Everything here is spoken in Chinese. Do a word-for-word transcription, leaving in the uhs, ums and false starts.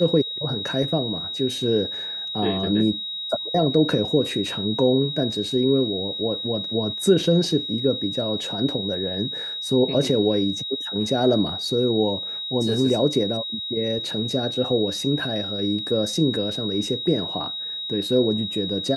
社会都很开放嘛，就是啊、对对对，呃你怎么样都可以获取成功，但只是因为我我我我自身是一个比较传统的人，所以而且我已经成家了嘛，所以我我能是是是，了解到一些成家之后我心态和一个性格上的一些变化，对，所以我就觉得这样。